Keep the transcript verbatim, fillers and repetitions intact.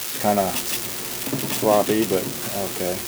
Kind of sloppy, but okay.